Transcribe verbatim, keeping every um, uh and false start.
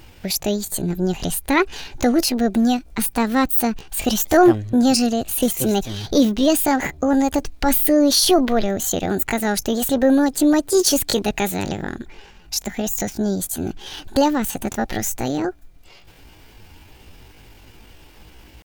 потому что истина вне Христа, то лучше бы мне оставаться с Христом, Христом. нежели с истиной. С истиной. И в «Бесах» он этот посыл еще более усилил. Он сказал, что если бы мы математически доказали вам, что Христос вне истины, для вас этот вопрос стоял?